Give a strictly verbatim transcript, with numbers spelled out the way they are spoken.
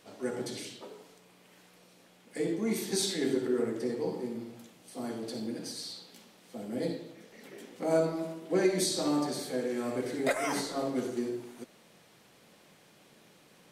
repetition. A brief history of the periodic table in five or ten minutes, if I may. Um, where you start is fairly arbitrary. You start with the